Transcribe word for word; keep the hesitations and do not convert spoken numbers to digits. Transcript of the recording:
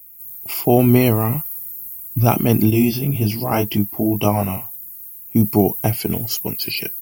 For Mira, that meant losing his ride to Paul Dana, who brought Ethanol sponsorship.